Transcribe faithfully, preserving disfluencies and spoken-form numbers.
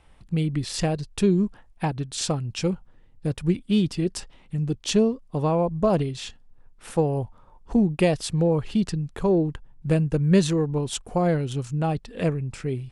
may be said too, added Sancho, that we eat it in the chill of our bodies, for who gets more heat and cold than the miserable squires of knight-errantry?